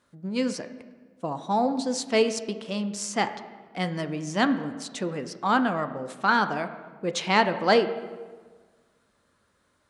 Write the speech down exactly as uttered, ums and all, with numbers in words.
music, for Holmes's face became set, and the resemblance to his honorable father, which had of late